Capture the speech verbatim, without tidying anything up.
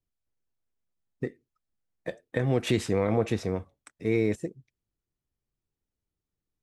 Sí, e- es muchísimo, es muchísimo. Y sí,